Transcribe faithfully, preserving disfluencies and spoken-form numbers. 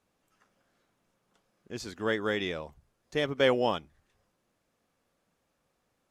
This is great radio. Tampa Bay won.